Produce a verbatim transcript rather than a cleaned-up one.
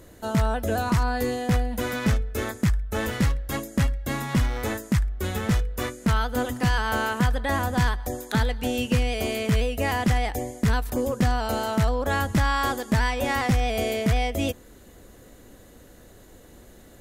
hadalka hadhada qalbigeyga dhaya nafku dhawrataad dhaya